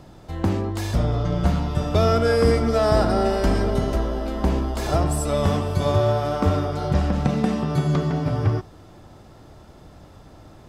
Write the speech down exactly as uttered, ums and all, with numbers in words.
Burning line of some fire.